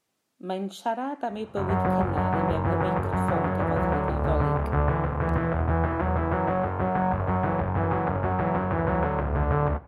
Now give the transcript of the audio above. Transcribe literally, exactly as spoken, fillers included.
Mae'n siarad am ei bywyd cynnar i mewn i meicroffon gafodd hi ei Nadolig.